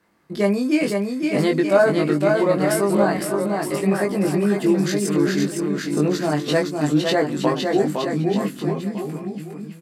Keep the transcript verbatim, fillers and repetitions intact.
Я не есть, я не есть, они обитают на других уровнях сознания. Если мы хотим изменить и улучшить свою жизнь, то нужно начать изучать богов и мифы.